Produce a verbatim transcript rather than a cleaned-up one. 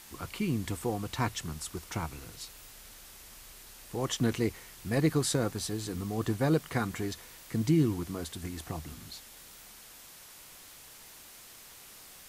who are keen to form attachments with travellers. Fortunately, medical services in the more developed countries can deal with most of these problems.